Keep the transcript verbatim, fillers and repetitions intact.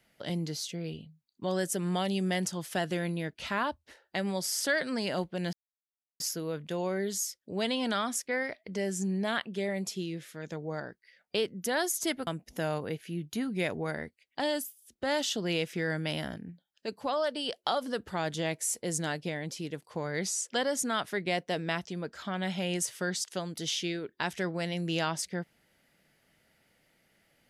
industry. Well, it's a monumental feather in your cap and will certainly open a slew of doors. Winning an Oscar does not guarantee you further work. It does tip a bump, though, if you do get work, especially if you're a man. The quality of the projects is not guaranteed, of course. Let us not forget that Matthew McConaughey's first film to shoot after winning the Oscar